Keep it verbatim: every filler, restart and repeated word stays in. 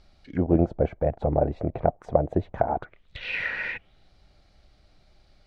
Übrigens bei spätsommerlichen knapp zwanzig Grad.